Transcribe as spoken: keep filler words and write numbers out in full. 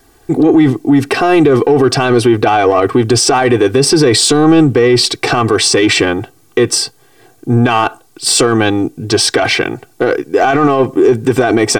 what we've we've kind of, over time as we've dialogued, we've decided that this is a sermon-based conversation. It's not sermon discussion. Uh, I don't know if, if that makes sense.